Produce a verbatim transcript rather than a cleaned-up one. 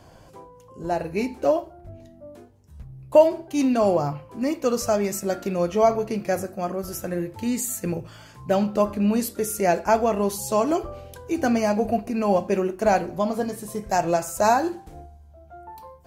larguito com quinoa. Nem todos sabem esse la quinoa. Eu hago aqui em casa com arroz, está riquíssimo. Dá um toque muito especial. Hago arroz solo e também hago com quinoa. Pero claro, vamos a necessitar la sal,